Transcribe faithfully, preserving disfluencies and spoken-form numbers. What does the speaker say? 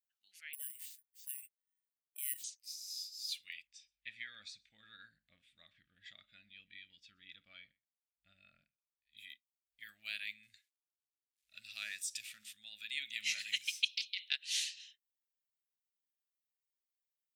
All very nice. So, yes. Sweet. If you're a supporter of Rock, Paper, Shotgun, you'll be able to read about uh, you, your wedding and how it's different from all video game weddings. Yeah.